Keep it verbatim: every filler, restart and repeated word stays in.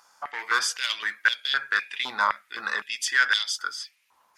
Povestea lui Pepe Petrina în ediția de astăzi.